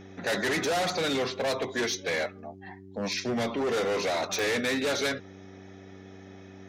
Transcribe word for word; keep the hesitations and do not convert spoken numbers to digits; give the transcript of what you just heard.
grigiastre nello strato più esterno, con sfumature rosacee negli asembiali.